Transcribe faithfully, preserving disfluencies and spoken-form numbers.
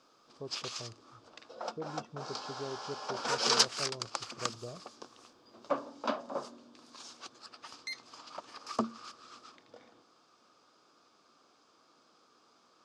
Proszę Państwa, chcieliśmy te przedziały pierwszej klasy dla salońskich, prawda?